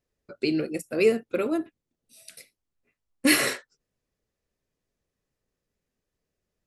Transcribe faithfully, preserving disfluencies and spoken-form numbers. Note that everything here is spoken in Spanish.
pino en esta vida, pero bueno.